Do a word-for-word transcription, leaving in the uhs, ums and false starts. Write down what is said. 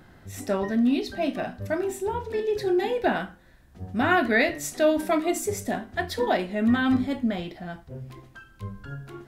stole the newspaper from his lovely little neighbour. Margaret stole from her sister a toy her mum had made her.